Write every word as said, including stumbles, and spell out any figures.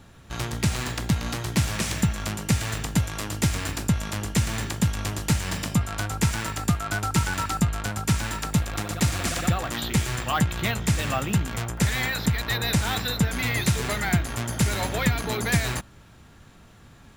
Galaxy, Clark Kent en la línea. Crees que te deshaces de mí, Superman, pero voy a volver.